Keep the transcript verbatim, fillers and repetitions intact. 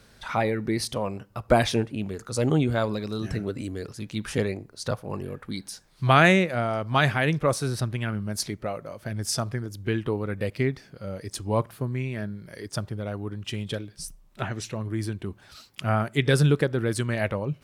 hire based on a passionate email? Because I know you have like a little yeah. thing with emails. You keep sharing stuff on your tweets. My uh, my hiring process is something I'm immensely proud of, and it's something that's built over a decade. Uh, it's worked for me, and it's something that I wouldn't change. I'll, I have a strong reason to. Uh, it doesn't look at the resume at all.